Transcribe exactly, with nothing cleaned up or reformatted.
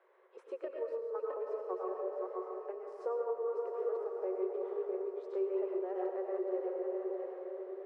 His ticket was on Macau's passport, and so is the first baby which they have left at the delivery.